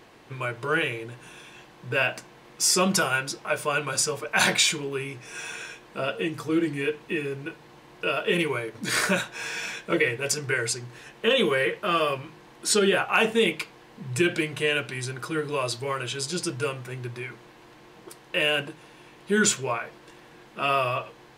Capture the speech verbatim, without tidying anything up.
in my brain that sometimes I find myself actually uh, including it in, uh, anyway, okay, that's embarrassing. Anyway, um, so yeah, I think dipping canopies in clear gloss varnish is just a dumb thing to do. And here's why. Uh,